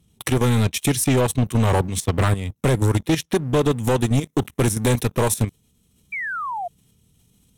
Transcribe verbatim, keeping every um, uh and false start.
откриване на четиридесет и осмото Народно събрание. Преговорите ще бъдат водени от президентът Росен